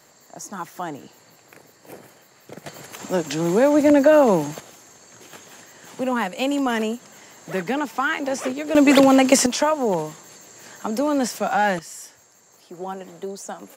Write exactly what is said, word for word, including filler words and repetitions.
That's not funny. Look, Julie, where are we gonna go? We don't have any money. They're gonna find us, and you're gonna be the one that gets in trouble. I'm doing this for us. He wanted to do something